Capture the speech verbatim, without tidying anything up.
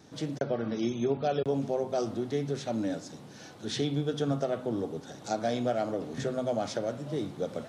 চিন্তা করেন এই ইহকাল এবং পরকাল দুইটাই তো সামনে আছে, তো সেই বিবেচনা তারা করলো কোথায়? আগামীবার আমরা ভীষণ রকম আশাবাদী যে এই ব্যাপারটা